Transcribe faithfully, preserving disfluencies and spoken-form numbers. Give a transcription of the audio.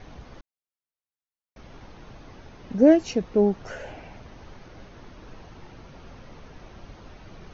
Гача толк.